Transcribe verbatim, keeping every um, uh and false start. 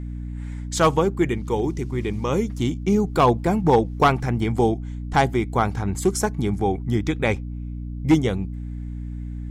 So với quy định cũ thì quy định mới chỉ yêu cầu cán bộ hoàn thành nhiệm vụ thay vì hoàn thành xuất sắc nhiệm vụ như trước đây. Ghi nhận